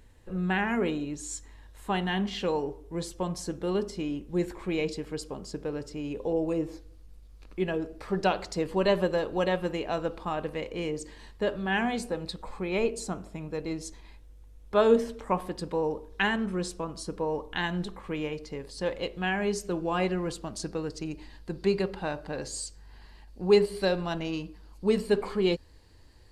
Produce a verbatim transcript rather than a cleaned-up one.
marries financial responsibility with creative responsibility, or with, you know, productive, whatever the whatever the other part of it is, that marries them to create something that is both profitable and responsible and creative. So it marries the wider responsibility, the bigger purpose, with the money, with the creative.